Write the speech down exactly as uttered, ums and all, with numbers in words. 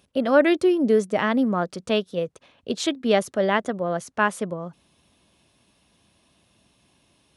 In order to induce the animal to take it, it should be as palatable as possible.